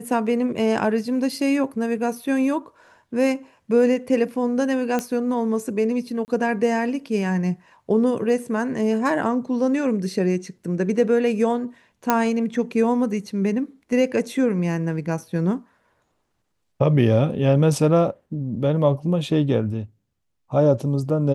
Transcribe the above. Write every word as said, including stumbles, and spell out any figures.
Mesela benim e, aracımda şey yok, navigasyon yok ve böyle telefonda navigasyonun olması benim için o kadar değerli ki yani onu resmen e, her an kullanıyorum dışarıya çıktığımda. Bir de böyle yön tayinim çok iyi olmadığı için benim direkt açıyorum yani navigasyonu. Tabii ya. Yani mesela benim aklıma şey geldi. Hayatımızda